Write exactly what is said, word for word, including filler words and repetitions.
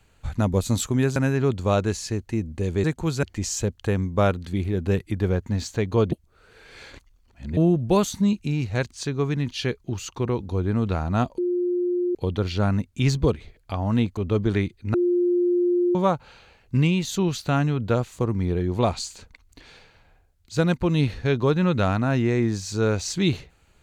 Na bosanskom jeziku za nedjelju dvadeset deveti septembar dvije hiljade devetnaeste. godine. U Bosni i Hercegovini će uskoro godinu dana održani izbori, a oni koji dobili na nisu u stanju da formiraju vlast. Za nepunih godinu dana je iz svih